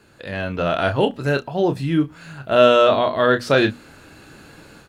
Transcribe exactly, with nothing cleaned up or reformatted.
And uh, I hope that all of you uh, are, are excited